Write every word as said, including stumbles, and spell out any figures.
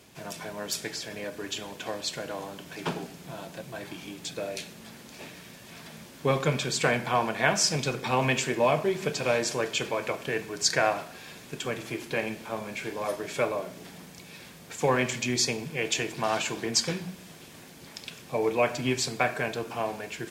And I pay my respects to any Aboriginal and Torres Strait Islander people uh, that may be here today. Welcome to Australian Parliament House and to the Parliamentary Library for today's lecture by Doctor Edward Scarr, the twenty fifteen Parliamentary Library Fellow. Before introducing Air Chief Marshal Binskin, I would like to give some background to the Parliamentary